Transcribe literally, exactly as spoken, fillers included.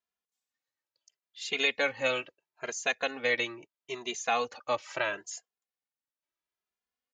She later held her second wedding in the south of France.